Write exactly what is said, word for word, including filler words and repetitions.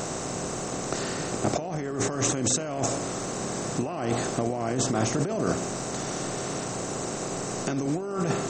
Now, Paul here refers to himself like a wise master builder. And the word